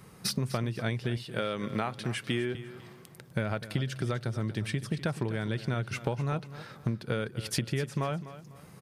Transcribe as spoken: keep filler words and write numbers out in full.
fand ich eigentlich ähm, nach dem Spiel äh, hat Kilic gesagt, dass er mit dem Schiedsrichter Florian Lechner gesprochen hat und äh, ich zitiere jetzt mal: